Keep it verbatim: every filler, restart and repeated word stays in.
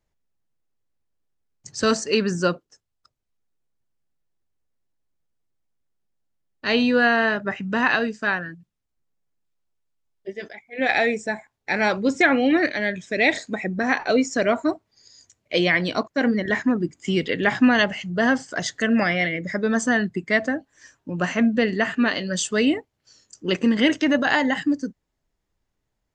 صوص ايه بالظبط؟ ايوه بحبها قوي فعلا. بتبقى حلوة قوي صح. انا بصي عموما انا الفراخ بحبها قوي الصراحة، يعني اكتر من اللحمة بكتير. اللحمة انا بحبها في اشكال معينة، يعني بحب مثلا البيكاتا وبحب اللحمة المشوية، لكن غير كده بقى لحمة